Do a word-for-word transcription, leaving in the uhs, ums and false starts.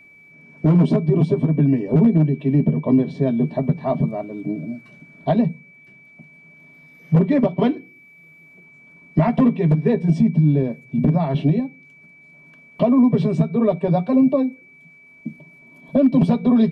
ونصدر صفر بالمية. وين ليكيليبر كوميرسيال اللي تحب تحافظ على ال... عليه؟ بورقيبة قبل مع تركيا بالذات نسيت البضاعة شنية؟ قالوا له باش نصدروا لك كذا، قال لهم طيب انتم صدروا لي